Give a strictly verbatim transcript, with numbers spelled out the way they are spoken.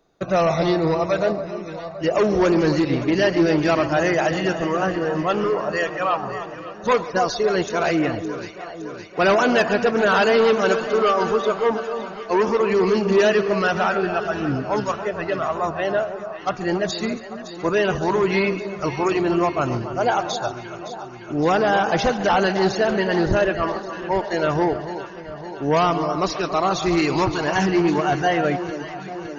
فتر حنينه أبدا لأول منزله بلادي وإن جارت عليه عزيزة وأهلي وإن ظنوا عليها كرامه. خذ تأصيلا شرعيا. ولو أن كتبنا عليهم أن اقتلوا أنفسكم أو اخرجوا من دياركم ما فعلوا إلا قليل منهم. انظر كيف جمع الله بين قتل النفس وبين خروج الخروج من الوطن، فلا أقسى ولا أشد على الإنسان من أن يفارق موطنه ومسقط رأسه وموطن أهله وآبائه.